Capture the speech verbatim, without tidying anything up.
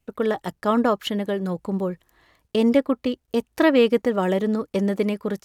ക്കുള്ള account ഓപ്ഷനുകൾ നോക്കുമ്പോൾ എൻറെ കുട്ടി എത്ര വേഗത്തിൽ വളരുന്നു എന്നതിനെക്കുറിച്ച്